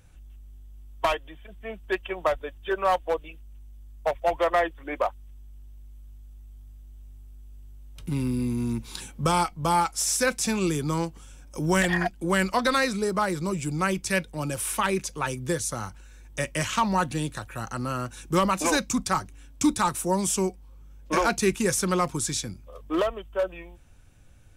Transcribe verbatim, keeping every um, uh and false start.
by decisions taken by the general body of organized labor. Mm, but but certainly no, when when organized labor is not united on a fight like this, uh, a a hammer drink kakra and uh, because I say two tag two tag for also no. I take a similar position. Let me tell you,